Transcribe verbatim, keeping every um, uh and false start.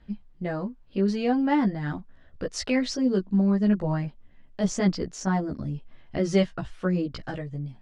No, he was a young man now, but scarcely looked more than a boy, assented silently, as if afraid to utter the